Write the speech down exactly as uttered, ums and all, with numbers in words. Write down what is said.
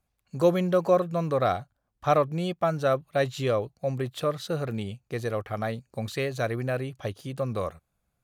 गबिन्दगढ़ दन्दरा भारतनि पान्जाब राज्योआव अमृतसर सोहोरनि गेजेराव थानाय गंसे जारिमिनारि फाइखि दन्दर।